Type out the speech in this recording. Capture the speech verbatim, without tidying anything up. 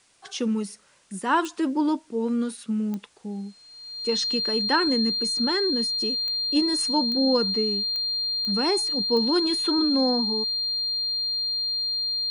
чомусь завжди було повно смутку. Тяжкі кайдани неписьменності і несвободи, весь у полоні сумного.